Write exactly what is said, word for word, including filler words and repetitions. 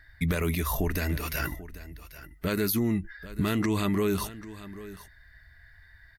برای خوردن دادن. بعد از اون من رو همراه